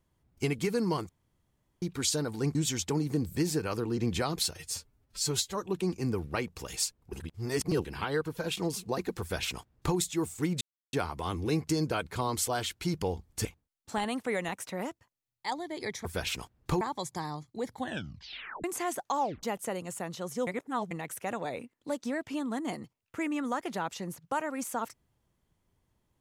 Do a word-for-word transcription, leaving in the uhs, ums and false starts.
In a given month, eighty percent of LinkedIn users don't even visit other leading job sites. So start looking in the right place. With LinkedIn, you can hire professionals like a professional. Post your free job on linkedin.com slash people today. Planning for your next trip? Elevate your tra- professional po- travel style with Quince. Quince has all jet-setting essentials you'll get on your next getaway, like European linen, premium luggage options, buttery soft...